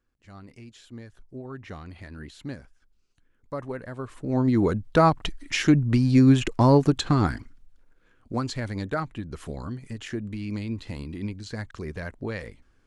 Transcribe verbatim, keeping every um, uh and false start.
John H. Smith, or John Henry Smith. But whatever form you adopt should be used all the time. Once having adopted the form, it should be maintained in exactly that way.